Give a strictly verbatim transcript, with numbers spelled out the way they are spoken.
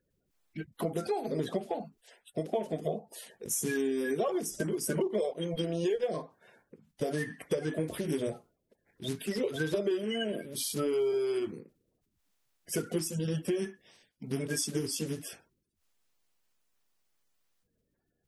Complètement, non, mais je comprends. Je comprends, je comprends. C'est non, mais c'est beau, c'est beau qu'en une demi-heure, t'avais, t'avais compris déjà. J'ai toujours, j'ai jamais eu ce, cette possibilité de me décider aussi vite.